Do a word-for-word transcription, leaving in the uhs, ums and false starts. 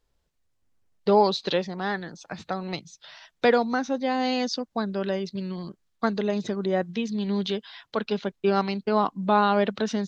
dos, tres semanas, hasta un mes. Pero más allá de eso, cuando la disminu- cuando la inseguridad disminuye, porque efectivamente va, va a haber presencia